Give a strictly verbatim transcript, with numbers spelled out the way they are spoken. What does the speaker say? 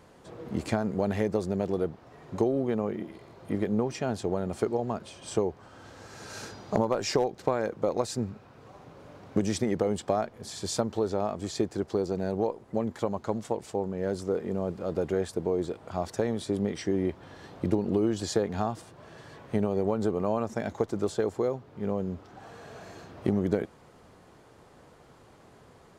You can't win headers in the middle of the goal, you know, you get no chance of winning a football match. So I'm a bit shocked by it, but listen, we just need to bounce back. It's as simple as that. I've just said to the players in there, what one crumb of comfort for me is that, you know, I'd, I'd address the boys at half time and says, make sure you, you don't lose the second half. You know, the ones that went on, I think acquitted themselves well, you know, and even we got